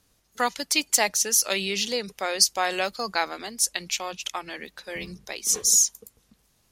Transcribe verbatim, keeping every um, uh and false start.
Property taxes are usually imposed by local governments and charged on a recurring basis.